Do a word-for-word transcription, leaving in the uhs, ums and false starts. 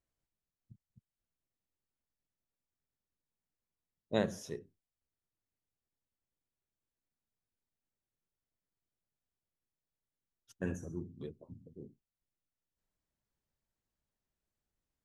Eh sì. Senza dubbio. Senza dubbio.